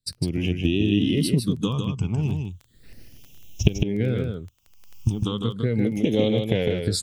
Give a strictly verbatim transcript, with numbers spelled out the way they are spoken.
Coruja B. E esse é o do Dobby também? Se eu não me engano. O Dobby é muito legal, né, cara?